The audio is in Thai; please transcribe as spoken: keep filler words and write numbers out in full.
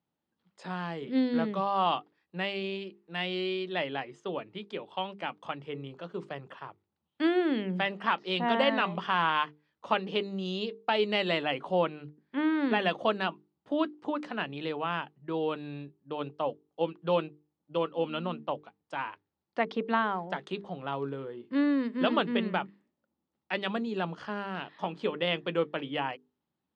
ใช่ อืม แล้วก็ใน ในหลาย ๆ ส่วนที่เกี่ยวข้องกับคอนเทนต์นี้ ก็คือแฟนคลับ อืม แฟนคลับเอใงชก็ได้นำพ่ าคอนเทนต์นี้ไปในหลาย ๆ คน อืหลาย ๆ ม คนน่ะพูด พูดขนาดนี้เลยว่า โดน โดนตก อม โดน โดนอมแล้วนนตกอะ จาก จากคลิปเรา จากคลิปของเราเลย อืม แล้วเหมือนเป็นๆ ๆ แบบอัญมณีล้ำค่าของเขียวแดงไปโดยปริยาย